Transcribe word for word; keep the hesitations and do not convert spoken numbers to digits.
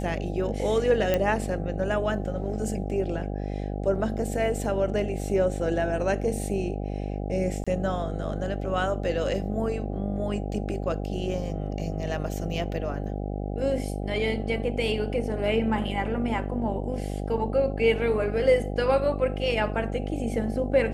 Y yo odio la grasa, no la aguanto, no me gusta sentirla. Por más que sea el sabor delicioso, la verdad que sí. Este, no, no, no lo he probado, pero es muy, muy típico aquí en, en la Amazonía peruana. Uf, no, yo, yo que te digo que solo de imaginarlo me da como, uf, como, como que revuelve el estómago, porque aparte que sí son súper